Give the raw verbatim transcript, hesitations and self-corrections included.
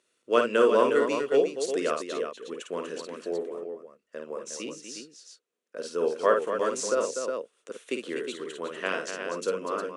One no longer beholds the object which one has before one, and one sees, as though apart from oneself, the figures which one has in one's own mind.